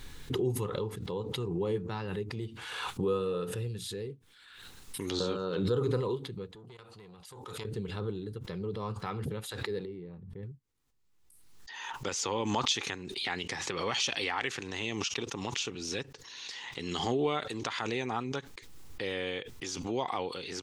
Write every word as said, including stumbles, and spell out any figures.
اوفر قوي في التوتر وواقف بقى على رجلي وفاهم ازاي. بالظبط. فلدرجه ان انا قلت ما تقول يا ابني ما تفكك يا ابني من الهبل اللي انت بتعمله ده، وانت عامل في نفسك كده ليه يعني فاهم. بس هو الماتش كان يعني كانت هتبقى وحشه، اي عارف ان هي مشكله الماتش بالذات ان هو انت حاليا عندك آه، اسبوع او